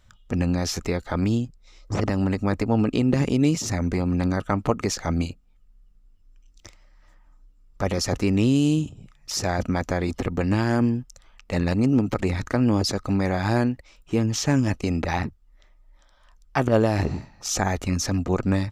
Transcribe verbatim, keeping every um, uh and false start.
pendengar setia kami sedang menikmati momen indah ini sambil mendengarkan podcast kami. Pada saat ini, saat matahari terbenam dan langit memperlihatkan nuansa kemerahan yang sangat indah, adalah saat yang sempurna